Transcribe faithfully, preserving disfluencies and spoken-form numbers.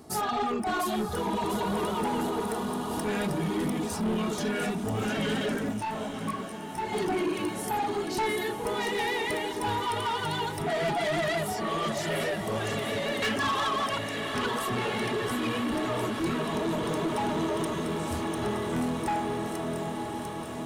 Santo, feliz noche buena, feliz noche buena, feliz noche buena, nos bendecido Dios.